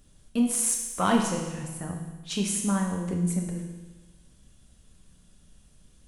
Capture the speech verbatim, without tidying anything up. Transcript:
In spite of herself, she smiled in sympathy.